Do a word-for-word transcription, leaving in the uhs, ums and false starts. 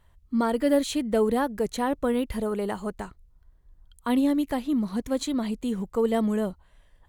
मार्गदर्शित दौरा गचाळपणे ठरवलेला होता आणि आम्ही काही महत्त्वाची माहिती हुकवल्यामुळं